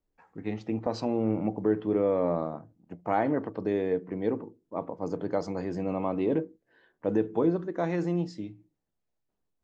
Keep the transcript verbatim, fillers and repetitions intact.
Porque a gente tem que passar um, uma cobertura de primer para poder primeiro fazer a aplicação da resina na madeira, para depois aplicar a resina em si.